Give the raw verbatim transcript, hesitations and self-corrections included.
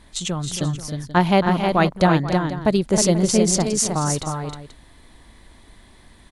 Johnson, I had not quite done, but if the Senate is satisfied,